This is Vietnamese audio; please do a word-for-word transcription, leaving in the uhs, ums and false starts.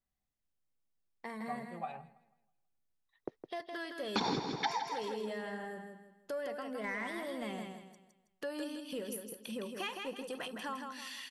Vâng, thưa À, bạn. theo tôi thì thì ờ, tôi là con gái nên là tôi hiểu hiểu khác về cái chữ bạn thân.